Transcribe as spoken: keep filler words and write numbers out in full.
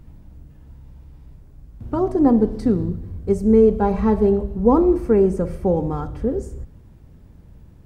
Filter number two is made by having one phrase of four mantras